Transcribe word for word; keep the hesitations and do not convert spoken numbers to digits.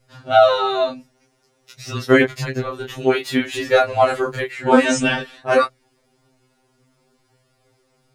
Um, she was very protective of the toy too. She's gotten one of her pictures. What is that? I don't